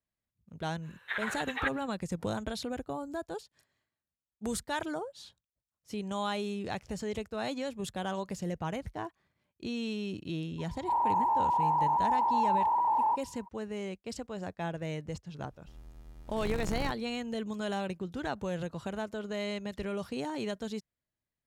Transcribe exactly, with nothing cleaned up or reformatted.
En plan, pensar un problema que se puedan resolver con datos, buscarlos, si no hay acceso directo a ellos, buscar algo que se le parezca y, y hacer experimentos e intentar aquí a ver qué, qué, se, puede, qué se puede sacar de, de estos datos. O yo qué sé, alguien del mundo de la agricultura, pues recoger datos de meteorología y datos